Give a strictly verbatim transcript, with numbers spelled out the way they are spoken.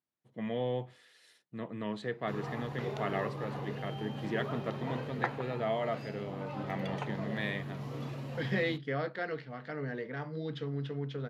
Como, no, no sé, parce, es que no tengo palabras para explicarte. Quisiera contarte un montón de cosas ahora, pero la emoción no me deja. Hey, qué bacano, qué bacano, me alegra mucho, mucho, mucho